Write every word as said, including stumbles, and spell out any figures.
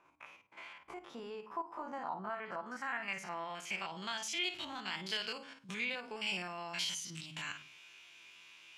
특히 코코는 엄마를 너무 사랑해서 제가 엄마 슬리퍼만 만져도 물려고 해요 하셨습니다.